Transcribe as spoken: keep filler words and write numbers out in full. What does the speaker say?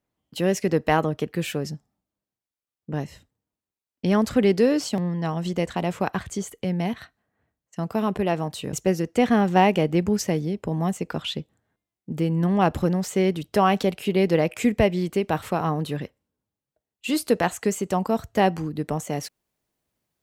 tu risques de perdre quelque chose. Bref. Et entre les deux, si on a envie d'être à la fois artiste et mère, c'est encore un peu l'aventure. Une espèce de terrain vague à débroussailler pour moins s'écorcher. Des noms à prononcer, du temps à calculer, de la culpabilité parfois à endurer. Juste parce que c'est encore tabou de penser à soi.